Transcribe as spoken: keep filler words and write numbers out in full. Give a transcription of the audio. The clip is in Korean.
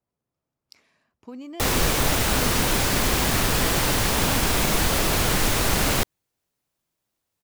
본인은